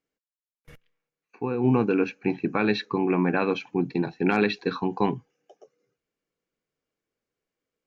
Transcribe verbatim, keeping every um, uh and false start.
Fue uno de los principales conglomerados multinacionales de Hong Kong.